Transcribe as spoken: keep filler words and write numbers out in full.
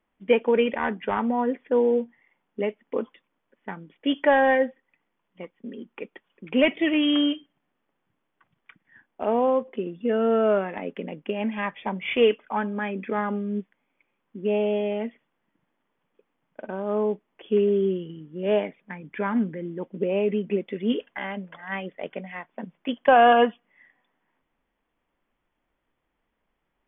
decorate our drum also. Let's put some stickers. Let's make it glittery. Okay, here I can again have some shapes on my drums. Yes. Okay, yes, my drum will look very glittery and nice. I can have some stickers.